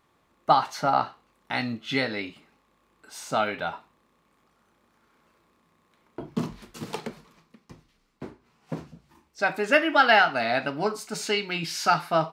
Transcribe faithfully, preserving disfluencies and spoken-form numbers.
butter and jelly soda. So if there's anyone out there that wants to see me suffer